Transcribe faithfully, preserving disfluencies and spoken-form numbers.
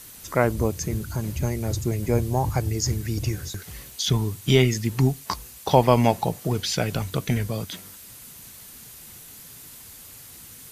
subscribe button and join us to enjoy more amazing videos. So here is the book cover mockup website I'm talking about.